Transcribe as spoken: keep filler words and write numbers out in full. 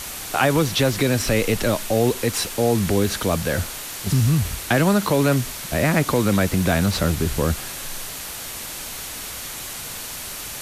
I was just gonna say it. Uh, all it's old boys club there. Mm-hmm. I don't want to call them. Yeah, I called them. I think dinosaurs before.